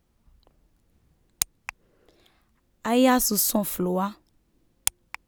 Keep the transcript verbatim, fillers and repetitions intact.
Ai asu songfloa.